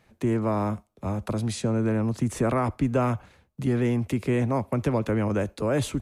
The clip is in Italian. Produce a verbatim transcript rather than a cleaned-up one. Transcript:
metteva la trasmissione delle notizie rapida di eventi che, no, quante volte abbiamo detto è successo